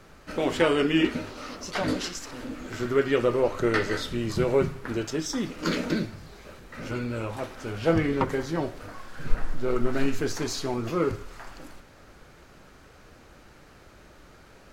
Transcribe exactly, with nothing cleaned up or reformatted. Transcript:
Bon, chers amis, je dois dire d'abord que je suis heureux d'être ici. Je ne rate jamais une occasion de me manifester si on le veut.